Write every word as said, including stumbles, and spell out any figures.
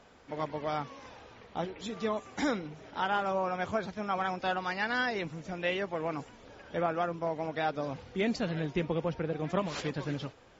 Poco a poco a su sitio. Ahora lo, lo mejor es hacer una buena contrarreloj mañana y en función de ello, pues bueno, evaluar un poco cómo queda todo. ¿Piensas en el tiempo que puedes perder con Fromos? ¿Piensas en eso?